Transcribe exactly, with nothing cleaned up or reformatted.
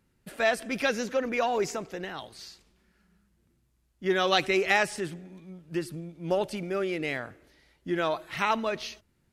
fest because it's going to be always something else. You know, like they asked this, this multi-millionaire, you know, how much